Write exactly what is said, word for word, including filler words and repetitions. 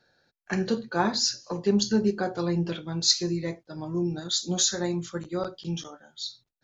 En tot cas, el temps dedicat a la intervenció directa amb alumnes no serà inferior a quinze hores.